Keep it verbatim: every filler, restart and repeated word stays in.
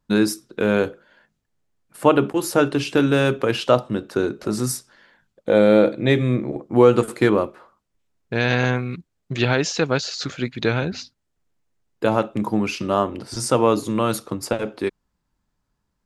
Das ist äh, vor der Bushaltestelle bei Stadtmitte. Das ist äh, neben World of Kebab. Ähm, wie heißt der? Weißt du zufällig, wie der heißt? Der hat einen komischen Namen. Das ist aber so ein neues Konzept.